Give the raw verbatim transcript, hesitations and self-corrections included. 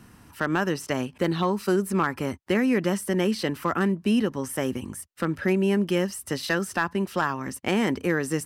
For Mother's Day, then Whole Foods Market. They're your destination for unbeatable savings. From premium gifts to show-stopping flowers and irresistible